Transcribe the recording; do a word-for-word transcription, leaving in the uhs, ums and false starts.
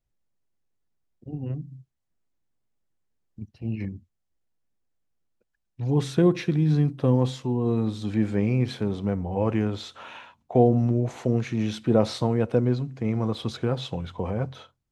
Uhum, entendi. Você utiliza então as suas vivências, memórias, como fonte de inspiração e até mesmo tema das suas criações, correto?